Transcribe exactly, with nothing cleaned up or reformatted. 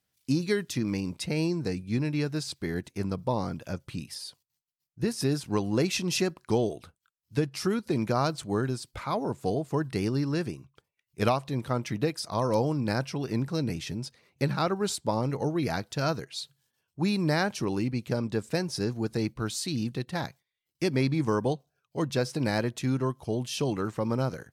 eager to maintain the unity of the Spirit in the bond of peace. This is relationship gold. The truth in God's Word is powerful for daily living. It often contradicts our own natural inclinations in how to respond or react to others. We naturally become defensive with a perceived attack. It may be verbal, or just an attitude or cold shoulder from another.